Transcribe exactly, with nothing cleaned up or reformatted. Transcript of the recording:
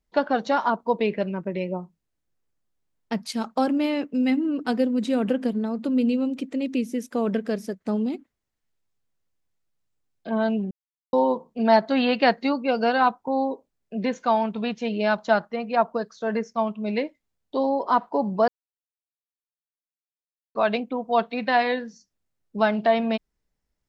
का खर्चा आपको पे करना पड़ेगा। अच्छा, और मैं मैम अगर मुझे ऑर्डर करना हो तो मिनिमम कितने पीसेस का ऑर्डर कर सकता हूँ मैं? अ, तो मैं तो ये कहती हूँ कि अगर आपको डिस्काउंट भी चाहिए, आप चाहते हैं कि आपको एक्स्ट्रा डिस्काउंट मिले, तो आपको बस according to forty tyres one time में